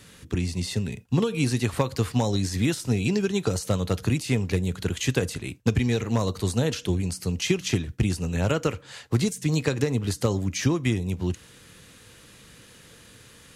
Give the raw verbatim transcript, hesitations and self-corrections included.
произнесены. Многие из этих фактов малоизвестны и наверняка станут открытием для некоторых читателей. Например, мало кто знает, что Уинстон Черчилль, признанный оратор, в детстве никогда не блистал в учебе, не получил